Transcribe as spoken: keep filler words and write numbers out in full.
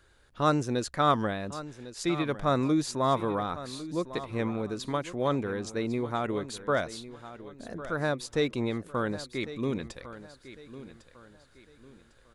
Hans and his comrades, seated upon loose lava rocks, looked at him with as much wonder as they knew how to express, and perhaps taking him for an escaped lunatic.